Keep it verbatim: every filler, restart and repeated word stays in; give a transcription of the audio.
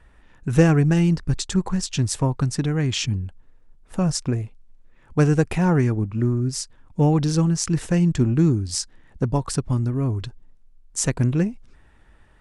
There remained but two questions for consideration. Firstly, whether the carrier would lose, or dishonestly feign to lose, the box upon the road. Secondly,